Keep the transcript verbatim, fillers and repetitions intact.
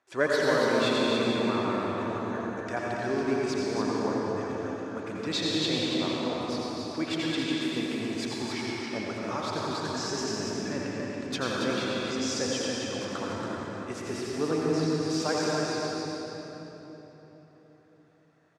Threats to our nation change around us. Adaptability is more important than ever. When conditions change around us, quick strategic thinking is crucial, and with obstacles consistent and dependent, determination is essential to overcome them. It's this willingness, decisiveness,